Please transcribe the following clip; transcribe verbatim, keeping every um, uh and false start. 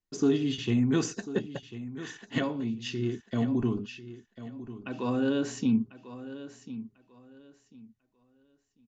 Pessoas de gêmeos, pessoas de gêmeos, realmente é um grude. É um grude. Agora sim, agora sim, agora sim, agora sim.